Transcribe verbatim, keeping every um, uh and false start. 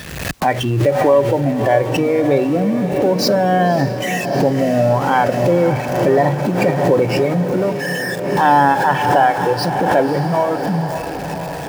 Aquí te puedo comentar que veíamos cosas como artes plásticas, por ejemplo, a, hasta cosas que tal vez no